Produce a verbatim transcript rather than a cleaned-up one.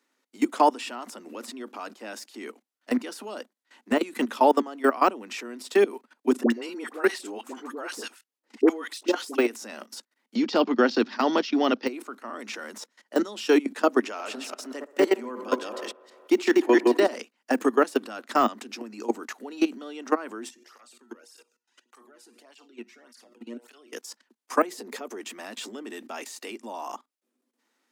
You call the shots on what's in your podcast queue. And guess what? Now you can call them on your auto insurance too, with the Name Your Price tool from Progressive. It works just the way it sounds. You tell Progressive how much you want to pay for car insurance, and they'll show you coverage options that fit your budget. Get your quote today at Progressive dot com to join the over twenty-eight million drivers who trust Progressive. Progressive Casualty Insurance Company and Affiliates. Price and coverage match limited by state law.